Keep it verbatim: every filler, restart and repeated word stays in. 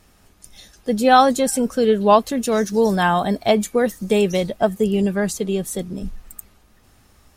The geologists included Walter George Woolnough and Edgeworth David of the University of Sydney.